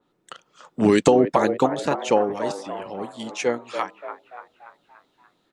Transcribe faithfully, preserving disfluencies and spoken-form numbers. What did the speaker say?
回到辦公室座位時可以張鞋